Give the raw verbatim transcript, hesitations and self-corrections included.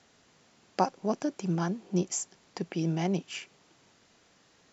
but water demand needs to be managed